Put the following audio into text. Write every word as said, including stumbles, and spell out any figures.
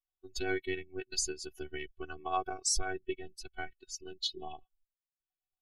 interrogating witnesses of the rape when a mob outside began to practice lynch law.